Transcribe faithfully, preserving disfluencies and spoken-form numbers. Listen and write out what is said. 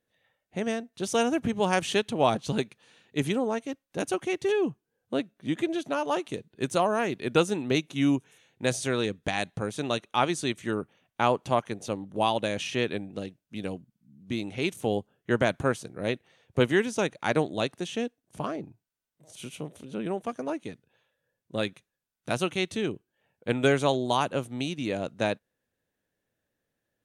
hey, man, just let other people have shit to watch. Like, if you don't like it, that's okay, too. Like, you can just not like it. It's all right. It doesn't make you necessarily a bad person. Like, obviously, if you're out talking some wild-ass shit and, like, you know, being hateful, you're a bad person, right? But if you're just like, I don't like the shit, fine. It's just, you don't fucking like it. Like, that's okay, too. And there's a lot of media that